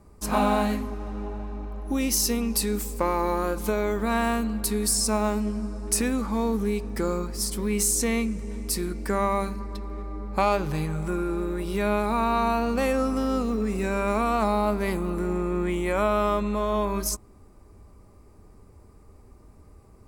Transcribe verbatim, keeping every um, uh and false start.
High, we sing to Father and to Son, to Holy Ghost we sing to God. Alleluia, alleluia, alleluia, most